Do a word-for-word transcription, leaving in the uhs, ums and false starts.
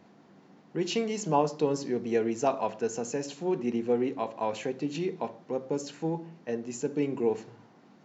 Reaching these milestones will be a result of the successful delivery of our strategy of purposeful and disciplined growth